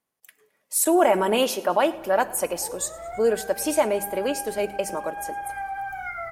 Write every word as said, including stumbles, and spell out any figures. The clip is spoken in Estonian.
Suure maneežiga Vaikla rattakeskus võõrustab sisemeistrivõistluseid esmakordselt.